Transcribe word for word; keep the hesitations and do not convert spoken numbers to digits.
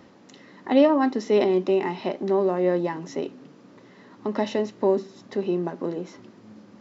I didn't want to say anything I had no lawyer Yang said on questions posed to him by police